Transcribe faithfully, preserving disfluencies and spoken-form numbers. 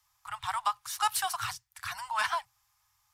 그럼 바로 막 수갑 채워서 가, 가는 거야?